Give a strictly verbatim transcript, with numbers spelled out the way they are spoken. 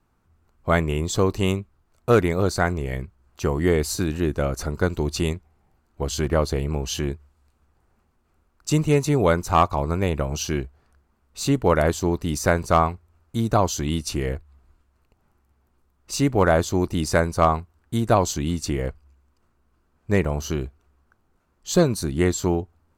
欢迎您收听二零二三年九月四日的晨更读经，我是廖哲一牧师。今天经文查考的内容是希伯来书第三章一到十一节。希伯来书第三章一到十一节内容是：圣子耶稣